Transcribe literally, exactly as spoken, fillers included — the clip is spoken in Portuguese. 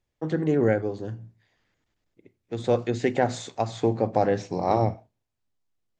Não terminei o Rebels, né? Eu só, eu sei que a, So- a Ahsoka aparece lá.